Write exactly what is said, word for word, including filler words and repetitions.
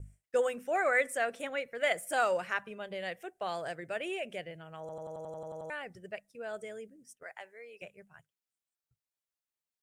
going forward. So can't wait for this. So happy Monday Night Football, everybody. Get in on all subscribe to the BetQL Daily Boost wherever you get your podcast.